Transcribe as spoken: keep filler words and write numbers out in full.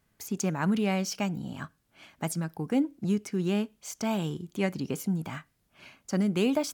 이제 마무리할 시간이에요. 마지막 곡은 유투의 Stay 띄워드리겠습니다. 저는 내일 다시